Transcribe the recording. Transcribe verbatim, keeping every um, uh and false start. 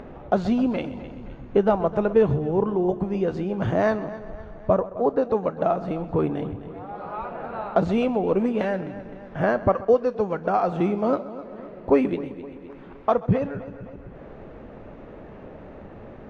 अजीम है। इहदा मतलब है होर लोग भी अजीम हैं, पर उहदे तो वड्डा अजीम कोई नहीं। अजीम होर भी हैं हैं पर उहदे तो वड्डा अजीम कोई भी नहीं। और फिर